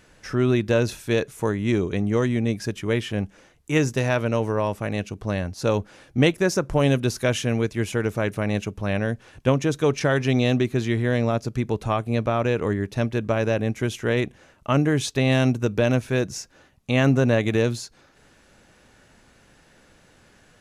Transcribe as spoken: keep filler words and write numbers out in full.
truly does fit for you in your unique situation is to have an overall financial plan. So make this a point of discussion with your certified financial planner. Don't just go charging in because you're hearing lots of people talking about it or you're tempted by that interest rate. Understand the benefits and the negatives.